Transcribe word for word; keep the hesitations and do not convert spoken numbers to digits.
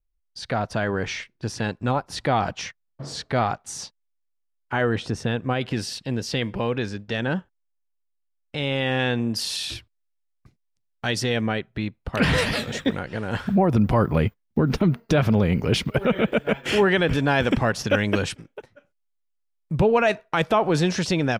Scots-Irish descent, not Scotch, Scots Irish descent. Mike is in the same boat as Adena, and Isaiah might be partly English. We're not gonna more than partly. We're definitely English, but we're gonna deny the parts that are English. But what I, I thought was interesting in that